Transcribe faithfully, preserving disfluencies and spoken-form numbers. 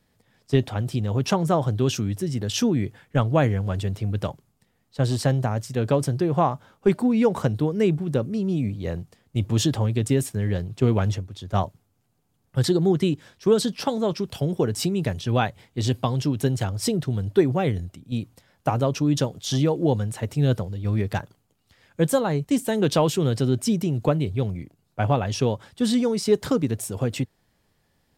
这些团体呢会创造很多属于自己的术语，让外人完全听不懂。像是山达基的高层对话会故意用很多内部的秘密语言，你不是同一个阶层的人就会完全不知道。而这个目的除了是创造出同伙的亲密感之外，也是帮助增强信徒们对外人的敌意，打造出一种只有我们才听得懂的优越感。而再来第三个招数呢，叫做既定观点用语。白话来说，就是用一些特别的词汇去